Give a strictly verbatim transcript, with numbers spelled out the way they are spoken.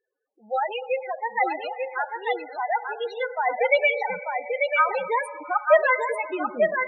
warranty থাকাকালীন আপনি খারাপ জিনিসটা পাল্টে দেবেন না, পাল্টে দেবেন আমি জাস্ট ভাবতে পারছি